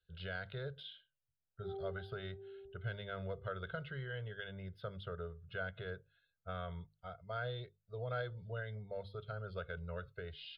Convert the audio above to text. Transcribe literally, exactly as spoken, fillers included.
jacket, because obviously, depending on what part of the country you're in, you're going to need some sort of jacket. Um, my the one I'm wearing most of the time is like a North Face